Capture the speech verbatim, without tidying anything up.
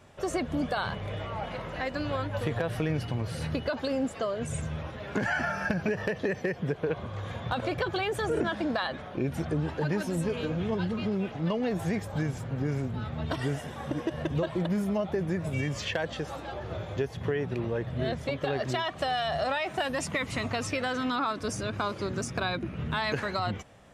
To say puta. I don't want to. Fica Flintstones. Fica Flintstones. A Fica Flintstones is nothing bad. It's, uh, this is no, não existe this this this. This is not exist. This chat is just created like this. Fica, like chat, uh, write a description because he doesn't know how to how to describe. I forgot.